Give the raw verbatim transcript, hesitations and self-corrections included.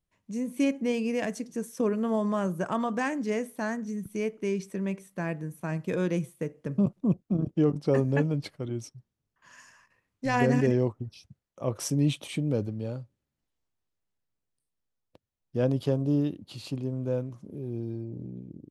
Cinsiyetle ilgili açıkçası sorunum olmazdı ama bence sen cinsiyet değiştirmek isterdin sanki öyle hissettim. Yok canım, nereden çıkarıyorsun? Yani Ben de hani yok hiç. Aksini hiç düşünmedim ya. Yani kendi kişiliğimden,